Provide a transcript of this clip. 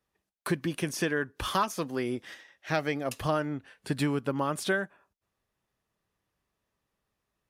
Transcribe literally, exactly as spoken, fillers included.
could be considered possibly having a pun to do with the monster.